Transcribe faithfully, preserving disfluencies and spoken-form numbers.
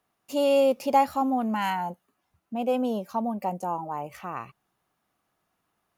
ที่ ที่ได้ข้อมูลมา ไม่ได้มีข้อมูลการจองไว้ค่ะ